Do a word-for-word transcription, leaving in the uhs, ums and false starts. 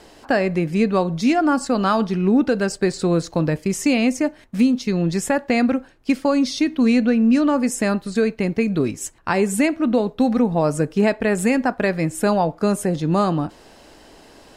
É devido ao Dia Nacional de Luta das Pessoas com Deficiência, vinte e um de setembro, que foi instituído em mil novecentos e oitenta e dois. A exemplo do Outubro Rosa, que representa a prevenção ao câncer de mama,